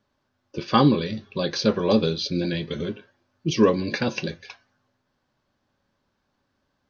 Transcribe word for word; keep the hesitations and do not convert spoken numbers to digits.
The family, like several others in the neighborhood, was Roman Catholic.